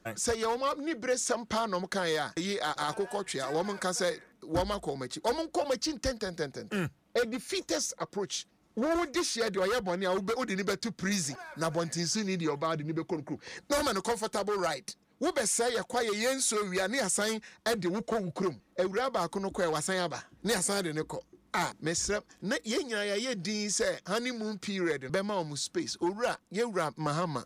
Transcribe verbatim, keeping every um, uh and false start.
say your mom ni breast some pan on Kaya, ye a cocotia, woman can say, woman comachi, woman comachi ten ten ten ten. A defeatist approach. What would this year do I have money? I will be able to prison. Now, wanting to need your body, need crew. No man, a comfortable ride. We be say a quiet yen so we are near sign at the Wuko Krum. A rabba conquer was sayaba, near side in the co. Ah, Mister Net Yenya ye din say honeymoon period, Bema space, Ura, ye rap Mahama,